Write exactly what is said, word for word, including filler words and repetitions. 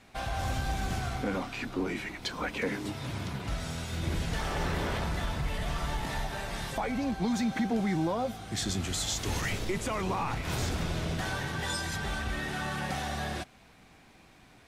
And I'll keep believing until I can. Fighting, losing people we love, this isn't just a story. It's our lives.